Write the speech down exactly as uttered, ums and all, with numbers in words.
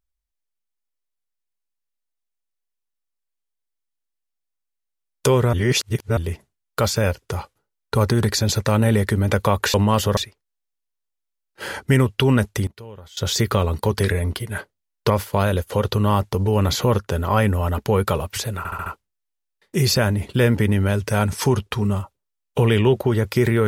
Tora Lysdikväli, Caserta, tuhatyhdeksänsataaneljäkymmentäkaksi maasorasi. Minut tunnettiin Torassa Sikalan kotirenkinä, Raffaele Fortunato Buonasorten ainoana poikalapsena. Isäni lempinimeltään Fortuna oli luku- ja kirjoitus